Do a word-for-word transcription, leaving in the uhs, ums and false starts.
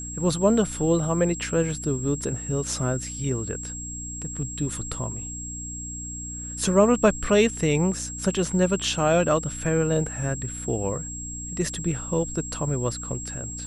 It was wonderful how many treasures the woods and hillsides yielded. That would do for Tommy. Surrounded by playthings such as never child out of fairyland had before, it is to be hoped that Tommy was content.